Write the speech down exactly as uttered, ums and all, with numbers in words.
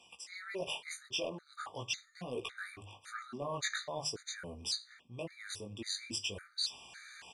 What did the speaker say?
Gem or generic large class of germs, many of them disease germs.